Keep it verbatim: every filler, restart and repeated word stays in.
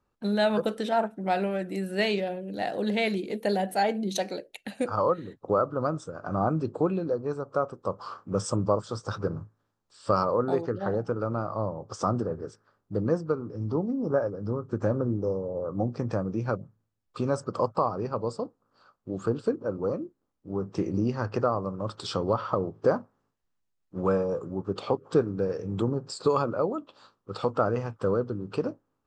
لا، ما كنتش اعرف المعلومة دي ازاي يعني. لا، قولها لي، انت اللي هتساعدني شكلك. هقول لك، وقبل ما انسى، انا عندي كل الاجهزه بتاعه الطبخ بس ما بعرفش استخدمها. فهقول لك الحاجات الله. اللي انا اه بس عندي الاجهزه. بالنسبه للاندومي، لا الاندومي بتتعمل آه، ممكن تعمليها ب- في ناس بتقطع عليها بصل وفلفل الوان، وتقليها كده على النار، تشوحها وبتاع، و... وبتحط الاندومي، بتسلقها الاول، بتحط عليها التوابل وكده،